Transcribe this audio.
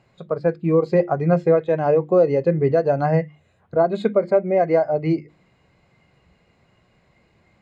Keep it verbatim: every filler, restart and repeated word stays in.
परिषद की ओर से अधीनस्थ सेवा चयन आयोग को अध्याचन भेजा जाना है। राजस्व परिषद में अधि